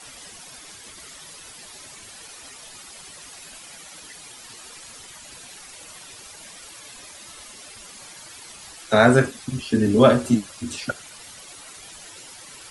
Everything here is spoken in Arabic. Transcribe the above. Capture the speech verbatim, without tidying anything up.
انا عايزك تخش دلوقتي تشوف